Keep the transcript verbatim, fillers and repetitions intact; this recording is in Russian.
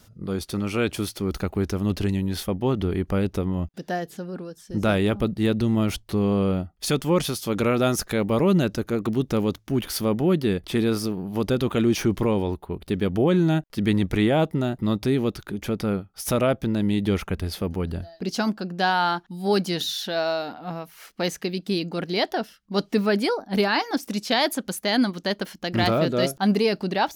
То есть он уже чувствует какую-то внутреннюю несвободу, и поэтому... Пытается вырваться. Да, я, я думаю, что все творчество гражданской обороны — это как будто вот путь к свободе через вот эту колючую проволоку. Тебе больно, тебе неприятно, но ты вот что-то с царапинами идешь к этой свободе. Причем, когда вводишь э, в поисковике Егор Летов, вот ты вводил, реально встречается постоянно вот эта фотография. Да, То да. есть Андрея Кудрявцева